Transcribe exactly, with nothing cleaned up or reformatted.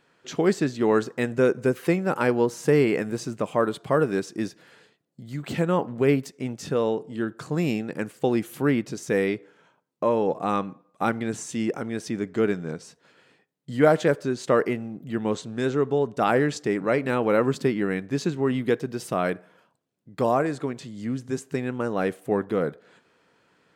Choice is yours. And the, the thing that I will say, and this is the hardest part of this, is you cannot wait until you're clean and fully free to say, oh, um, I'm going to see, I'm going to see the good in this. You actually have to start in your most miserable, dire state right now, whatever state you're in. This is where you get to decide, God is going to use this thing in my life for good.